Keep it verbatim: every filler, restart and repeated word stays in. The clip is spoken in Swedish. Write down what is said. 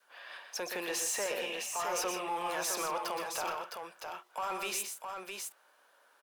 som kunde se, och han såg många små tomtar, och han visste, och han visste